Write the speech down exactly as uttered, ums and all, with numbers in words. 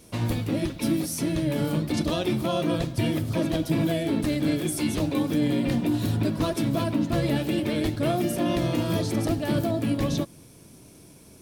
Et tu sais, que tu dois y croire, tes phrases bien tournées, tes décisions bandées. Ne crois-tu pas que je peux y arriver comme ça, juste en regardant vivre en chantant?